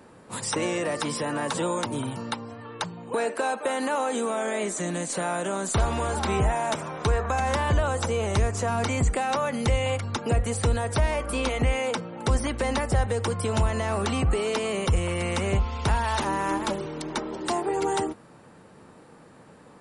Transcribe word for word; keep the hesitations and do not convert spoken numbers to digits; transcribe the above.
Say that you shall not journey. Wake up and know you are raising a child on someone's behalf. Whereby I know say your child is kaonde. Ngati suna chae T N A. Uzipenda chabe kuti mwana ulipe.